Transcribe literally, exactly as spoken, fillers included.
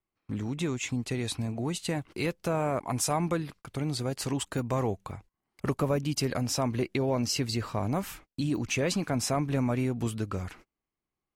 люди, очень интересные гости. Это ансамбль, который называется «Русская барокко». Руководитель ансамбля Иоанн Севзиханов и участник ансамбля Мария Буздыгар.